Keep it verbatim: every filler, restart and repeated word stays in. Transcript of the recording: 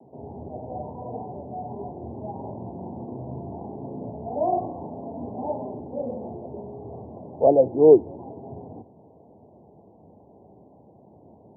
ولا جوز.